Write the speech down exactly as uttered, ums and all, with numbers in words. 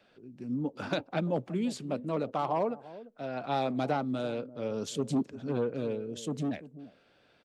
un mot plus, maintenant la parole euh, à Madame euh, Saudinet.